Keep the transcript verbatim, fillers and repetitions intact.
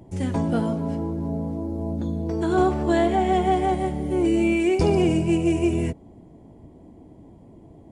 Step up the way.